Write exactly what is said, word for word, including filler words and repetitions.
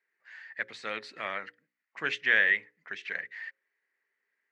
episodes. Uh, Chris J. Chris J.